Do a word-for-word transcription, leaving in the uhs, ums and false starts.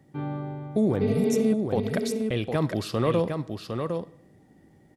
U M H Podcast, el campus sonoro, el campus sonoro